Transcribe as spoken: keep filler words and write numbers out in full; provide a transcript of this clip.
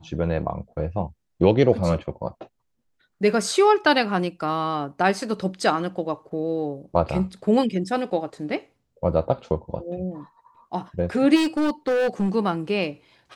주변에 많고 해서 여기로 가면 그치. 좋을 것 같아. 내가 시월 달에 가니까 날씨도 덥지 않을 것 같고, 괜- 맞아. 공원 괜찮을 것 같은데? 맞아. 딱 좋을 것 같아. 오. 아, 그래서, 그리고 또 궁금한 게